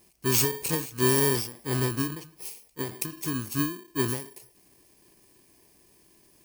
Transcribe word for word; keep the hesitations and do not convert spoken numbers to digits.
Les épreuves de Ange en Abîme ont toute une vie et lac.